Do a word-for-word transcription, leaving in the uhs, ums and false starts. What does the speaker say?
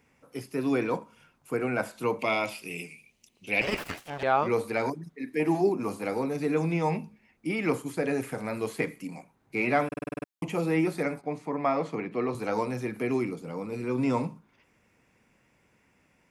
este duelo fueron las tropas eh, realistas, ¿ya? Los dragones del Perú, los dragones de la Unión y los húsares de Fernando séptimo, que eran, muchos de ellos eran conformados, sobre todo los dragones del Perú y los dragones de la Unión,